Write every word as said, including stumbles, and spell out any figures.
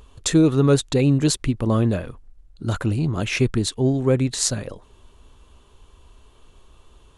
Two of the most dangerous people I know. Luckily, my ship is all ready to sail.